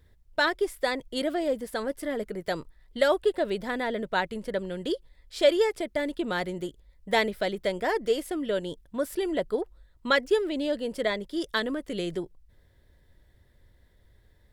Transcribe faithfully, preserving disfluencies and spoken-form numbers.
పాకిస్తాన్ ఇరవై ఐదు సంవత్సరాల క్రితం లౌకిక విధానాలను పాటించడం నుండి షరియా చట్టానికి మారింది, దాని ఫలితంగా దేశంలోని ముస్లింలకు మద్యం వినియోగించడానికి అనుమతి లేదు.